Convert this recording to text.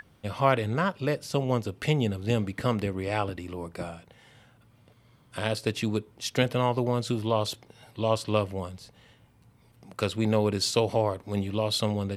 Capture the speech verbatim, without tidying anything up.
and heart and not let someone's opinion of them become their reality, Lord God. I ask that you would strengthen all the ones who've lost lost loved ones, because we know it is so hard when you lost someone that